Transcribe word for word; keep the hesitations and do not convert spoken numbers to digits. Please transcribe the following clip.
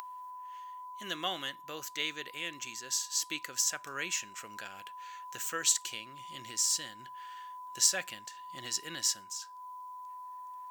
In the moment, both David and Jesus speak of separation from God, the first king in his sin, the second in his innocence.